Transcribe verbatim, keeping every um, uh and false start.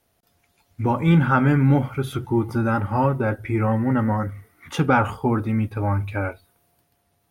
با این همه مهر سکوت زدنها در پیرامونمان چه برخوردی میتوان کرد؟